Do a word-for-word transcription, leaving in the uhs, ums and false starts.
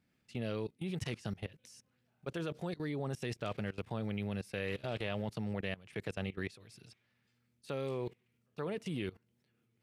you know, you can take some hits. But there's a point where you want to say stop, and there's a point when you want to say, okay, I want some more damage because I need resources. So throwing it to you,